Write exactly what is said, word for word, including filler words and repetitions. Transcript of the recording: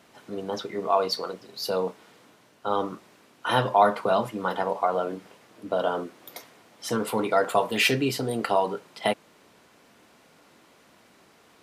I mean, that's what you always want to do. So um, I have R twelve. You might have a R eleven, but um, seven forty R twelve. There should be something called text.